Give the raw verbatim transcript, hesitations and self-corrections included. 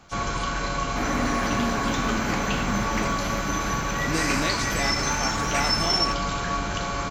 And then the next chapter talks about home.